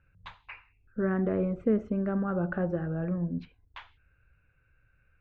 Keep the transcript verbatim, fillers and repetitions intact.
Rwanda y'ensi esingamu abakazi abalungi.